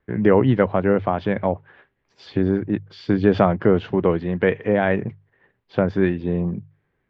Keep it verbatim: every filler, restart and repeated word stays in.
留意的话，就会发现哦，其实世界上各处都已经被 A I 算是已经